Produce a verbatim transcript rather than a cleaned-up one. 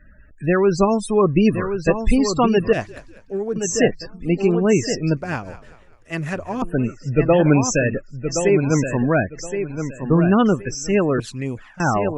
There was also a beaver that paced on the deck, or would sit, making lace in the bow, and had often, the bellman said, saved them from wreck, though none of the sailors knew how.